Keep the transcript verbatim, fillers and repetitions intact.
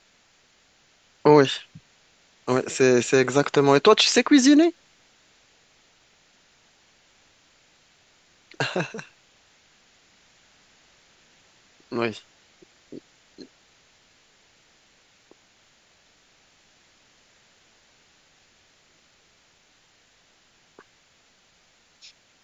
Oui, oui, c'est, c'est exactement. Et toi, tu sais cuisiner? Oui,